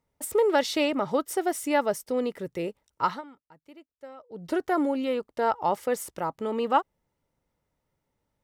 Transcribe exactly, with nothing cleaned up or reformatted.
अस्मिन् वर्षे महोत्सवस्य वस्तूनि कृते अहं अतिरिक्त उद्धृतमूल्ययुक्त आऴर्स् प्राप्नोमि वा?